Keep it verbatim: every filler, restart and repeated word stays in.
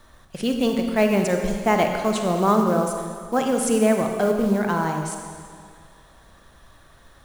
If you think the Kragans are pathetic cultural mongrels, what you'll see there will open your eyes.